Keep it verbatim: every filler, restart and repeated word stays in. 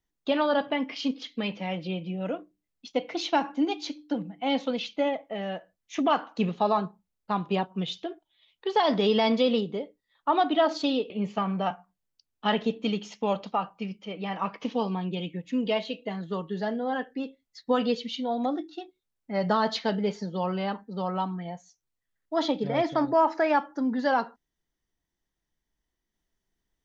Genel olarak ben kışın çıkmayı tercih ediyorum. İşte kış vaktinde çıktım. En son işte e, Şubat gibi falan kamp yapmıştım. Güzeldi, eğlenceliydi. Ama biraz şey insanda hareketlilik, sportif aktivite yani aktif olman gerekiyor. Çünkü gerçekten zor. Düzenli olarak bir spor geçmişin olmalı ki e, dağa çıkabilesin, zorlayan, zorlanmayasın. O şekilde. En Evet, son bu evet. hafta yaptığım güzel